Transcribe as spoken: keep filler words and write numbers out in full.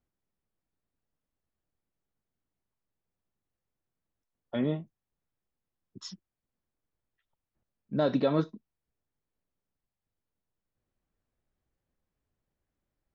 A mí me- no, digamos,